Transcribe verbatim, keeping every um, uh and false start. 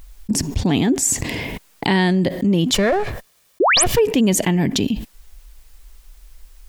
plants, and nature. Everything is energy.